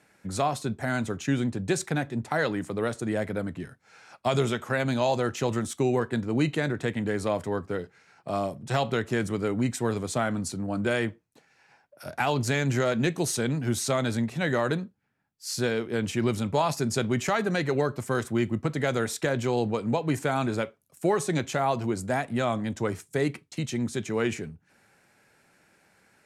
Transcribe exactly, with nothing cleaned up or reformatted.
Exhausted parents are choosing to disconnect entirely for the rest of the academic year. Others are cramming all their children's schoolwork into the weekend or taking days off to work their, uh, to help their kids with a week's worth of assignments in one day. Uh, Alexandra Nicholson, whose son is in kindergarten, so, and she lives in Boston, said, "We tried to make it work the first week. We put together a schedule, but what we found is that forcing a child who is that young into a fake teaching situation